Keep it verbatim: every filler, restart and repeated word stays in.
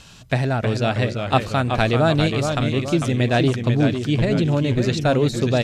पहला रोज़ा है। अफगान तालिबान ने इस हमले की जिम्मेदारी कबूल की है, जिन्होंने गुज़श्ता रोज़ सुबह